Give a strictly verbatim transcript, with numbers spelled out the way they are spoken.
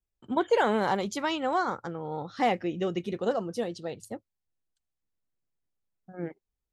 もちろん、あの、一番いいのは、あの、早く移動できることがもちろん一番いいですよ。うん。